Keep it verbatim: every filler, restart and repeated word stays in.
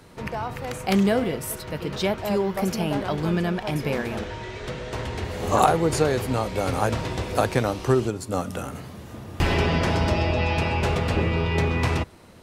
and noticed that the jet fuel contained aluminum and barium. I would say it's not done. I, I cannot prove that it's not done.